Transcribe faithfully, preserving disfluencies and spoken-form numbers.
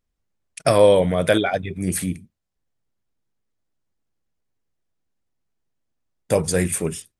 اه، ما ده اللي عاجبني فيه. طب زي الفل.